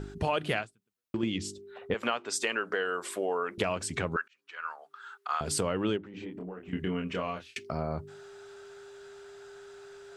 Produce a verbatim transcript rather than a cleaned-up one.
podcast at the least, if not the standard bearer for Galaxy coverage in general. Uh, so I really appreciate the work you're doing, Josh. Uh,